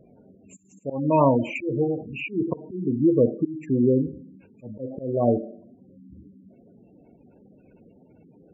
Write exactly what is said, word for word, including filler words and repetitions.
For now, she, she hoping to give her two children a better life.